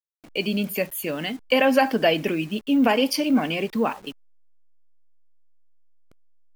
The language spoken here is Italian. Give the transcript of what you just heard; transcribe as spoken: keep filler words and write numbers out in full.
ed iniziazione era usato dai druidi in varie cerimonie rituali.